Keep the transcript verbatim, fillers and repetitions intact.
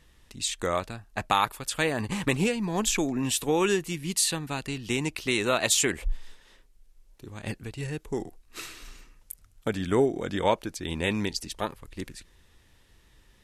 De skørter af bark fra træerne, men her i morgensolen strålede de hvidt, som var det lændeklæder af sølv. Det var alt, hvad de havde på. Og de lå, og de råbte til hinanden, mens de sprang fra klippet.